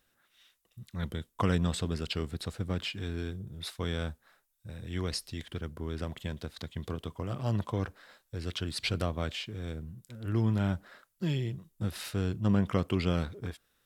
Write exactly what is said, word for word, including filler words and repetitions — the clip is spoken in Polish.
jakby kolejne osoby zaczęły wycofywać swoje U S T, które były zamknięte w takim protokole Anchor, zaczęli sprzedawać Lunę, no i w nomenklaturze